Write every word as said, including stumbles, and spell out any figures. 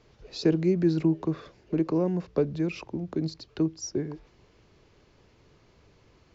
сергей безруков реклама в поддержку конституции